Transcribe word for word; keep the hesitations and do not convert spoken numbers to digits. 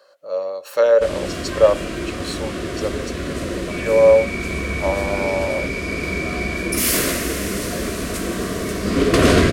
fair a vlastně správný, že soud za věci, které udělal a